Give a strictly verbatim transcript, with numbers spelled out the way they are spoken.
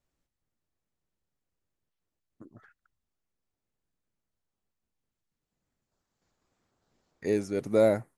Es verdad.